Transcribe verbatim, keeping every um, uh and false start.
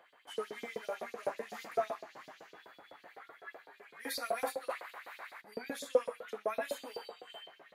बीस अगस्त उन्नीस सौ चौवालीस को